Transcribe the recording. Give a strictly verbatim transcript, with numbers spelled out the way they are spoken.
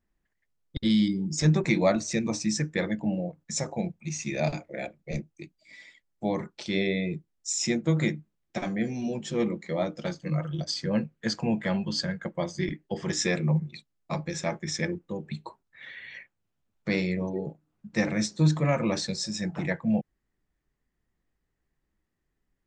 Y siento que igual siendo así se pierde como esa complicidad realmente, porque siento que también mucho de lo que va detrás de una relación es como que ambos sean capaces de ofrecer lo mismo, a pesar de ser utópico. Pero de resto es que una relación se sentiría como